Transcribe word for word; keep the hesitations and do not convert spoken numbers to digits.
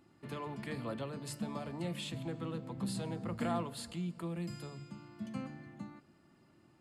Ty louky hledali byste marně, všechny byly pokoseny pro královský koryto.